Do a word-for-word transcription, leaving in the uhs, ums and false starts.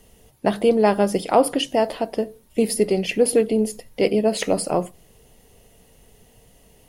Nachdem Lara sich ausgesperrt hatte, rief sie den Schlüsseldienst, der ihr das Schloss aufbot.